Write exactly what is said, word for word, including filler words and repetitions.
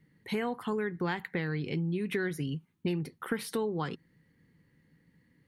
Pale-colored blackberry in New Jersey named Crystal White.